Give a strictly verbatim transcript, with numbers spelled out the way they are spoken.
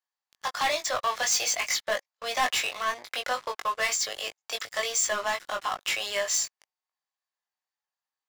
According to overseas experts, without treatment, people who progress to it typically survive about three years.